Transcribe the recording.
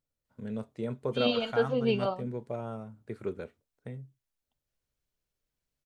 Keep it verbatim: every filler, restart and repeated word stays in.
Menos tiempo Sí, entonces trabajando y más digo, tiempo para disfrutar. ¿Sí?